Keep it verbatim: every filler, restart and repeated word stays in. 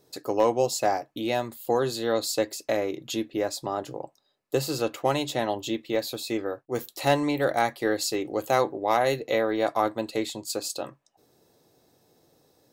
It's a Global-Sat E M four oh six A G P S module. This is a twenty channel G P S receiver with ten meter accuracy without wide area augmentation system.